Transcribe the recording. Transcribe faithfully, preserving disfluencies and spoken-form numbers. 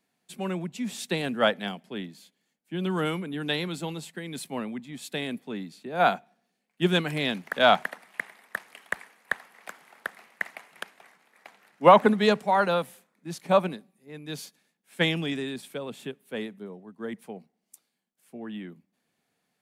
This morning, would you stand right now, please? If you're in the room and your name is on the screen this morning, would you stand, please? Yeah. Give them a hand. Yeah. Welcome to be a part of this covenant in this family that is Fellowship Fayetteville. We're grateful for you.